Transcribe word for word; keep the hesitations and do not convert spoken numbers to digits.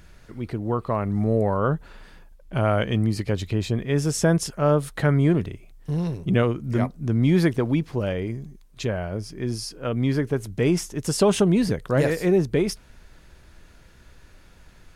we could work on more uh, in music education is a sense of community. Mm. You know, the yep. the music that we play, jazz, is a music that's based, it's a social music, right? Yes. It, it is based